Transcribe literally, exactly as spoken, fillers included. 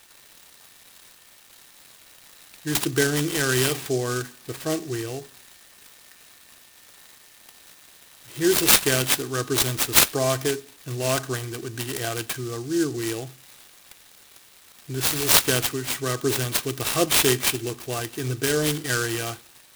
Here's the bearing area for the front wheel. Here's a sketch that represents the sprocket and lock ring that would be added to a rear wheel. And this is a sketch which represents what the hub shape should look like in the bearing area